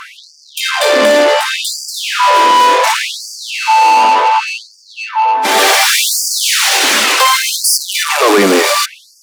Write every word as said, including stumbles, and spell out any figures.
Новини.